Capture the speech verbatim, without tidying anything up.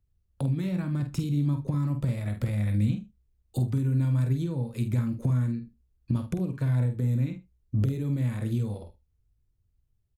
Omera matidi ma kwano perepere-ni obedo namba aryo i gang kwan ma pol kare bene bedo me aryo.